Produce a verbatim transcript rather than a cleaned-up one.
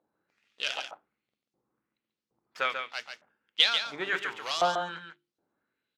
Yeah. So, I, yeah, you could just run.